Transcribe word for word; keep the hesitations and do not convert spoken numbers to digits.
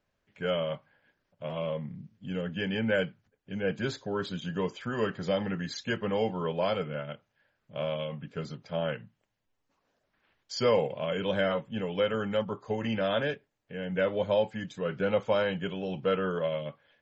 uh, um, you know, again, in that, in that discourse as you go through it, because I'm going to be skipping over a lot of that, uh, because of time. So, uh, it'll have, you know, letter and number coding on it, and that will help you to identify and get a little better, uh,